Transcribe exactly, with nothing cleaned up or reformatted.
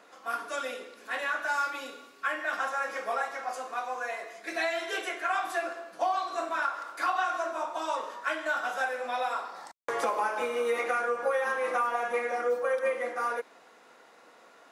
मागतली आणि आता आम्ही अण्णा हजाराचे भलायचे पासून मागवले की त्या एनडीचे करप्शन फोन करपा काबार करपा पावल अण्णा हजारे मला चपाती एक रुपया आणि डाळ दीड रुपये वेचे ताले